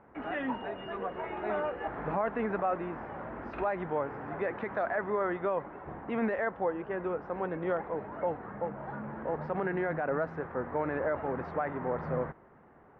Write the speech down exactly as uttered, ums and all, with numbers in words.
Thank you. Thank you so much. Thank you. The hard thing is about these swaggy boards, you get kicked out everywhere you go. Even the airport, you can't do it. Someone in New York, oh, oh, oh, oh, someone in New York got arrested for going to the airport with a swaggy board, so